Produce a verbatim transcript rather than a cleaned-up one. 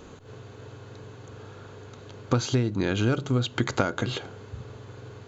последняя жертва спектакль